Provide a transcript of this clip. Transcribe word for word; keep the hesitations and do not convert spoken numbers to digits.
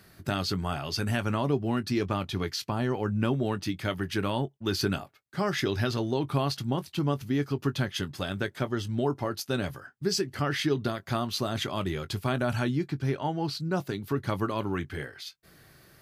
thousand miles and have an auto warranty about to expire or no warranty coverage at all? Listen up. CarShield has a low-cost month-to-month vehicle protection plan that covers more parts than ever. Visit carshield.com slash audio to find out how you could pay almost nothing for covered auto repairs.